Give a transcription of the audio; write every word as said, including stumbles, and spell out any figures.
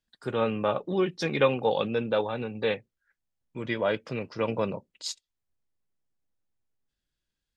그런 막 우울증 이런 거 얻는다고 하는데 우리 와이프는 그런 건 없지.